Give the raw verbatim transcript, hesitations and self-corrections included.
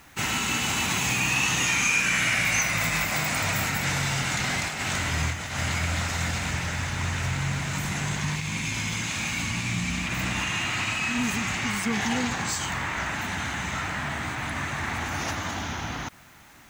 Isolante.